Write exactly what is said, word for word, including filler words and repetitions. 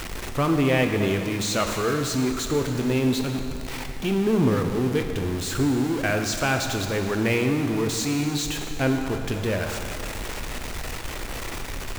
From the agony of these sufferers, he extorted the names of innumerable victims who, as fast as they were named, were seized and put to death.